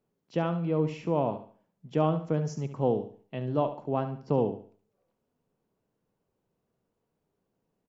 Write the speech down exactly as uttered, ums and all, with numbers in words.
Zhang Youshuo, John Fearns Nicoll and Loke Wan Tho.